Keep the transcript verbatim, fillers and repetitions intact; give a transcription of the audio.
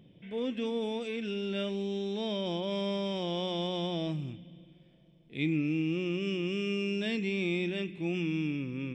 اعبدوا إلا الله إنني لكم